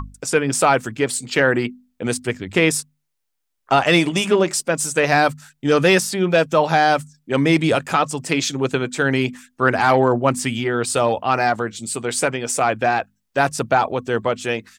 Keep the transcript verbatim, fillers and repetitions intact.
setting aside for gifts and charity in this particular case. Uh, any legal expenses they have, you know, they assume that they'll have, you know, maybe a consultation with an attorney for an hour once a year or so on average. And so they're setting aside that. That's about what they're budgeting.